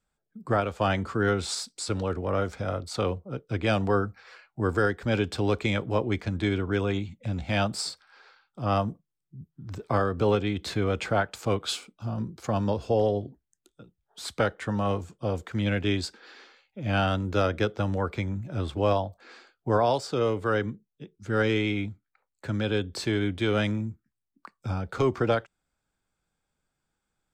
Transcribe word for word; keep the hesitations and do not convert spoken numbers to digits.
gratifying careers similar to what I've had. So uh, again, we're we're very committed to looking at what we can do to really enhance um, th- our ability to attract folks um, from a whole spectrum of, of communities and uh, get them working as well. We're also very, very committed to doing uh, co-production